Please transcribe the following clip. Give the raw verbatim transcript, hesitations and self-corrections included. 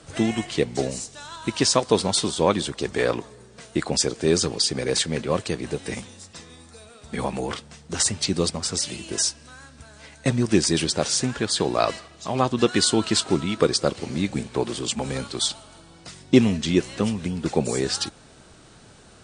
tudo que é bom e que salta aos nossos olhos o que é belo. E com certeza você merece o melhor que a vida tem. Meu amor, dá sentido às nossas vidas. É meu desejo estar sempre ao seu lado, ao lado da pessoa que escolhi para estar comigo em todos os momentos. E num dia tão lindo como este,